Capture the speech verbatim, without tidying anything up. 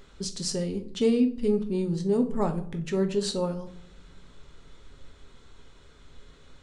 is to say, J. Pinkney was no product of Georgia soil.